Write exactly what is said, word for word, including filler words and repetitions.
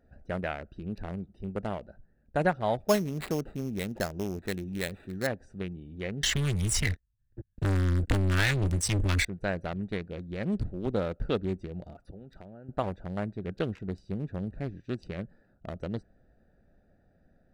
讲点平常你听不到的。大家好，欢迎收听演讲录，这里依然是 Rex 为你言说一切。嗯，本来我的计划是在咱们这个沿途的特别节目啊，从长安到长安这个正式的行程开始之前啊，咱们